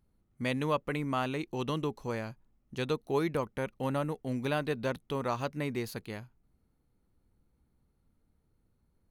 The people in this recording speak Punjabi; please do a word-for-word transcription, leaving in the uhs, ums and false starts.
ਮੈਨੂੰ ਆਪਣੀ ਮਾਂ ਲਈ ਉਦੋਂ ਦੁੱਖ ਹੋਇਆ ਜਦੋਂ ਕੋਈ ਡਾਕਟਰ ਉਨ੍ਹਾਂ ਨੂੰ ਉਂਗਲਾਂ ਦੇ ਦਰਦ ਤੋਂ ਰਾਹਤ ਨਹੀਂ ਦੇ ਸਕਿਆ।